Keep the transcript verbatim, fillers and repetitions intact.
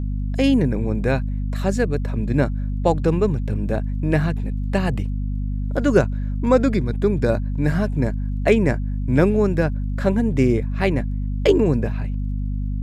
ꯑꯩꯅ ꯅꯉꯣꯟꯗ ꯊꯥꯖꯕ ꯊꯝꯗꯨꯅ ꯄꯥꯎꯗꯝꯕ ꯃꯇꯝꯗ ꯅꯍꯥꯛꯅ ꯇꯥꯗꯦ, ꯑꯗꯨꯒ ꯃꯗꯨꯒꯤ ꯃꯇꯨꯡꯗ ꯅꯍꯥꯛꯅ ꯑꯩꯅ ꯅꯉꯣꯟꯗ ꯈꯪꯍꯟꯗꯦ ꯍꯥꯏꯅ ꯑꯩꯉꯣꯟꯗ ꯍꯥꯏ꯫